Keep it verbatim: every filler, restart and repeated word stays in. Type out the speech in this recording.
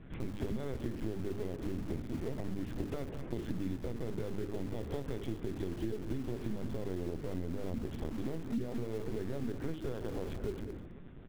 Funcționarea secțiilor de terapie intensivă am discutat posibilitatea de a deconta toate aceste cheltuieli dintr-o finanțare europeană nerambursabilă, iar legat de creșterea capacității